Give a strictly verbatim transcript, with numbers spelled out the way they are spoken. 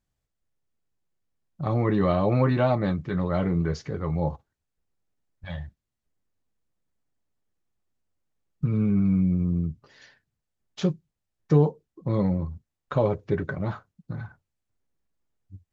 青森は青森ラーメンっていうのがあるんですけども、ね、うーん、ちょっと、うん、変わってるかな。